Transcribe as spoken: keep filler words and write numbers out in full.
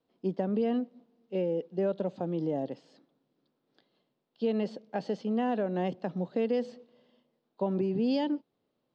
y también eh, de otros familiares. Quienes asesinaron a estas mujeres convivían